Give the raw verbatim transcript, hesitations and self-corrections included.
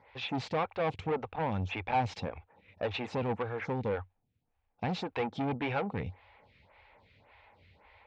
As she stalked off toward the pond, she passed him, and she said over her shoulder, "I should think you would be hungry."